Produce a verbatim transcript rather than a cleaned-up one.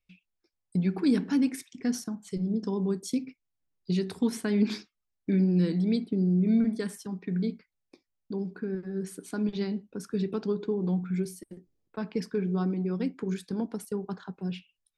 Et du coup, il n'y a pas d'explication. C'est limite robotique. Et je trouve ça une, une limite, une humiliation publique. Donc, euh, ça, ça me gêne parce que j'ai pas de retour. Donc, je sais pas qu'est-ce que je dois améliorer pour justement passer au rattrapage.